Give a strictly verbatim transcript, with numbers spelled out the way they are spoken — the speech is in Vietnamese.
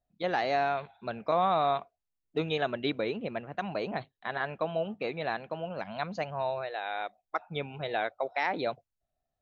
Với lại ờ, mình có ờ, đương nhiên là mình đi biển thì mình phải tắm biển rồi. Anh anh có muốn kiểu như là anh có muốn lặn ngắm san hô hay là bắt nhum hay là câu cá gì không?